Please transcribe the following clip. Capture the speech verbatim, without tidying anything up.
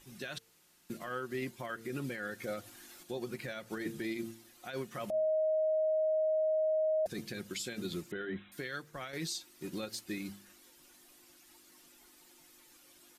destination R V park in America, what would the cap rate be? I would probably think ten percent is a very fair price. It lets the